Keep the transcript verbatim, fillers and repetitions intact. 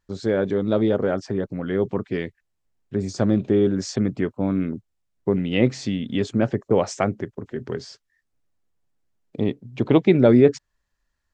O sea, yo en la vida real sería como Leo porque precisamente él se metió con, con mi ex y, y eso me afectó bastante porque pues eh, yo creo que en la vida